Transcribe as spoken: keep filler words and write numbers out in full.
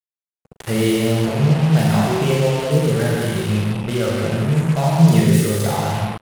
Thì cũng này nọ kia thôi, giới thiệu ra thì bây giờ cũng có nhiều sự lựa chọn.